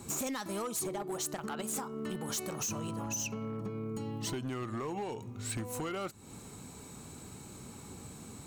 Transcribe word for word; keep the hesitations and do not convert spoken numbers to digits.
Cena de hoy será vuestra cabeza y vuestros oídos. Señor Lobo, si fueras